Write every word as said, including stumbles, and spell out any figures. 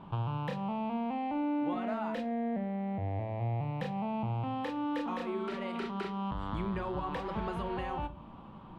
What up? Are you ready? You know I'm all up in my zone now.